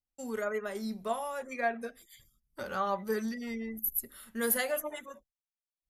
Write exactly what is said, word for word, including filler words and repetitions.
Pure aveva i bodyguard. No, bellissimo. Lo sai cosa mi fa?